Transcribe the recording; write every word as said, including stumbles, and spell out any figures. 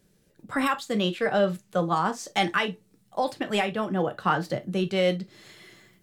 perhaps the nature of the loss. And I ultimately, I don't know what caused it. They did